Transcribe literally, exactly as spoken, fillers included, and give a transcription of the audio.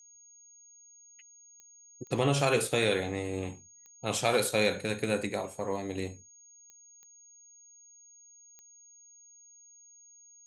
طب انا شعري قصير يعني. انا شعري قصير كده كده، هتيجي على الفرو، اعمل ايه؟